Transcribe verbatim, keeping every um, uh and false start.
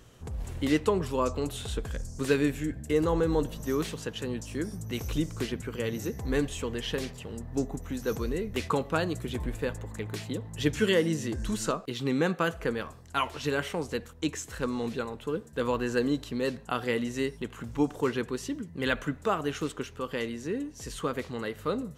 Il est temps que je vous raconte ce secret. Vous avez vu énormément de vidéos sur cette chaîne YouTube, des clips que j'ai pu réaliser, même sur des chaînes qui ont beaucoup plus d'abonnés, des campagnes que j'ai pu faire pour quelques clients. J'ai pu réaliser tout ça et je n'ai même pas de caméra. Alors j'ai la chance d'être extrêmement bien entouré, d'avoir des amis qui m'aident à réaliser les plus beaux projets possibles, mais la plupart des choses que je peux réaliser, c'est soit avec mon iPhone,